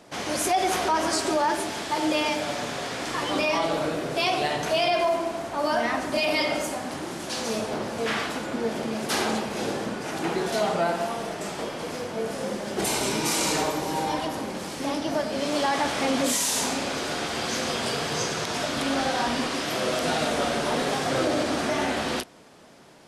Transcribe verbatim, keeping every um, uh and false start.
to say these causes to us, and they, and they take care about our their health. Thank you for giving a lot of help.